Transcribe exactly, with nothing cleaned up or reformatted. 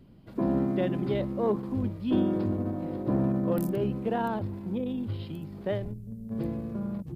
Den mě ochudí, o nejkrásnější sen.